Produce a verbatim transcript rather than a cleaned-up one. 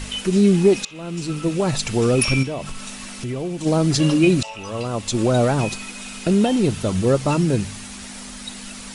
The new rich lands of the west were opened up, the old lands in the east were allowed to wear out, and many of them were abandoned.